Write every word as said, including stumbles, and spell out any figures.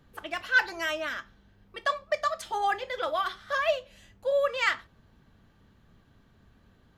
ศักยภาพยังไงอะไม่ต้องไม่ต้องโชว์นิดนึงหรอว่าเฮ้ยกูเนี่ย